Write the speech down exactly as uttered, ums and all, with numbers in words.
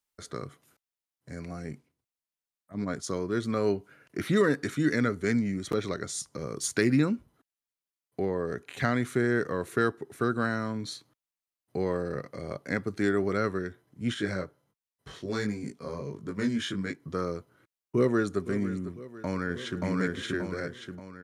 stuff. And like, I'm like, so there's no, if you're in, if you're in a venue, especially like a, a stadium or county fair or fair fairgrounds or uh, amphitheater, whatever, you should have plenty of, the venue should make the, whoever is the venue whoever is the, owner should be making sure that